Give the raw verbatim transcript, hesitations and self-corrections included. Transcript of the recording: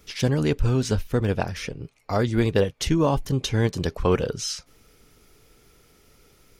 generally oppose affirmative action, arguing that it too often turns into quotas.